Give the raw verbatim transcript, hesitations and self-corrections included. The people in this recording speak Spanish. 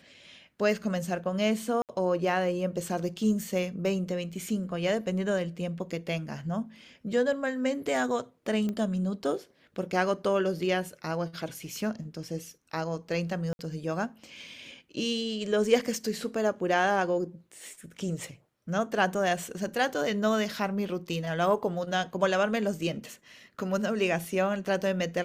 Puedes comenzar con eso o ya de ahí empezar de quince, veinte, veinticinco, ya dependiendo del tiempo que tengas, ¿no? Yo normalmente hago treinta minutos porque hago todos los días, hago ejercicio, entonces hago treinta minutos de yoga. Y los días que estoy súper apurada hago quince, ¿no? Trato de, hacer- o sea, trato de no dejar mi rutina, lo hago como una, como lavarme los dientes, como una obligación, trato de meter